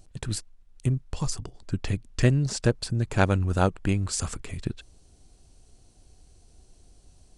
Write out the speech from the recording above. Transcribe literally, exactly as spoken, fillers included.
It was impossible to take ten steps in the cavern without being suffocated.